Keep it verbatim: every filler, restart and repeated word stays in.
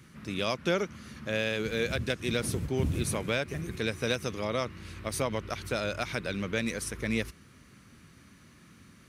تياتر أدت إلى سقوط إصابات، يعني ثلاثة غارات أصابت أحد المباني السكنية